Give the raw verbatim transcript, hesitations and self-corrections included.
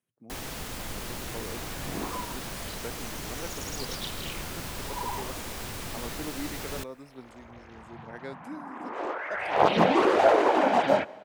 تموت عملت له بإيدي كده اللي هو دوس بنزين بنزين راح جاي